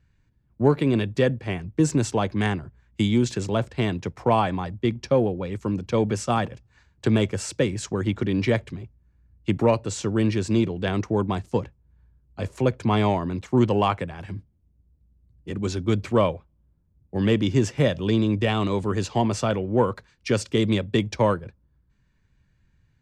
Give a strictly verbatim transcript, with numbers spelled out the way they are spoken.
Working in a deadpan, businesslike manner, he used his left hand to pry my big toe away from the toe beside it, to make a space where he could inject me. He brought the syringe's needle down toward my foot. I flicked my arm and threw the locket at him. It was a good throw. Or maybe his head, leaning down over his homicidal work, just gave me a big target.